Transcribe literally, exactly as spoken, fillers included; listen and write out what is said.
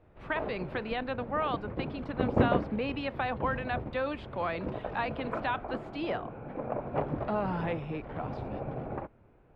prepping for the end of the world and thinking to themselves, maybe if I hoard enough Dogecoin, I can stop the steal. Oh, I hate CrossFit.